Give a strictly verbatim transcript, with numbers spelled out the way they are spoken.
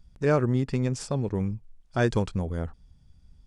They are meeting in some room. I don't know where.